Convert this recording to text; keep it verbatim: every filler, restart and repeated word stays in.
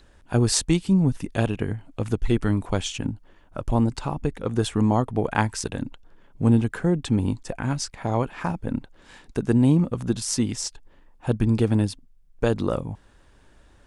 I was speaking with the editor of the paper in question upon the topic of this remarkable accident when it occurred to me to ask how it happened that the name of the deceased had been given as Bedloe.